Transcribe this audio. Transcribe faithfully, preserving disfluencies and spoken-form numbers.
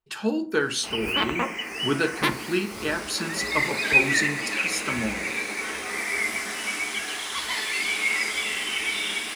told their story with a complete absence of opposing testimony.